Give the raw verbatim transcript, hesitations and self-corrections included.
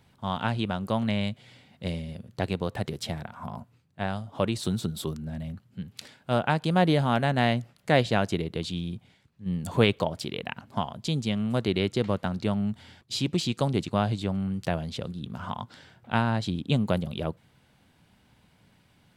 吼、哦、啊，希望讲呢，诶，大家无踢到车啦吼，啊，互你顺顺顺安尼，嗯，呃，啊，今仔日吼，咱来介绍一个，就是嗯，回顾一个啦，吼、哦，之前我伫咧节目当中，时不时讲着一寡迄种台湾俗语嘛，吼、哦，啊，是应观众要。